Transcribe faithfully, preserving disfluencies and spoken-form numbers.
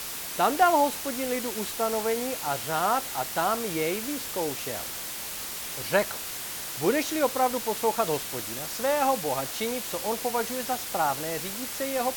Tam dal Hospodin lidu ustanovení a řád a tam jej vyzkoušel. Řekl, budeš-li opravdu poslouchat Hospodina, svého Boha, činit, co on považuje za správné, řídit se jeho